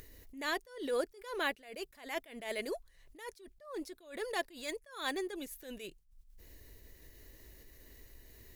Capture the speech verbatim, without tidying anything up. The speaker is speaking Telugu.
నాతో లోతుగా మాట్లాడే కళాఖండాలను నా చుట్టూ ఉంచుకోవడం నాకు ఎంతో ఆనందం ఇస్తుంది.